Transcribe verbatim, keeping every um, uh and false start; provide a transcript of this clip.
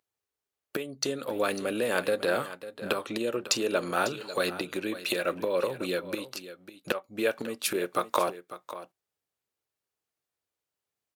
Piny tin owany maleng adada dok lyero tye lamal wa i digri pieraboro wi abic dok byek me cwer pa kot.